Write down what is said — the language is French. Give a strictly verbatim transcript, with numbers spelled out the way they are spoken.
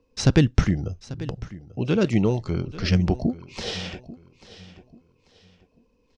s'appelle Plume. Au-delà du nom que, que j'aime beaucoup,